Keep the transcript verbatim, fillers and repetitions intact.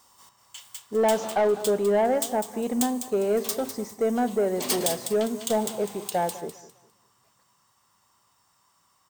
Las autoridades afirman que estos sistemas de depuración son eficaces.